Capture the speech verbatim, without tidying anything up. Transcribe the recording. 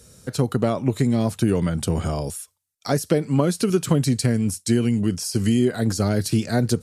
I talk about looking after your mental health. I spent most of the twenty tens dealing with severe anxiety and depression.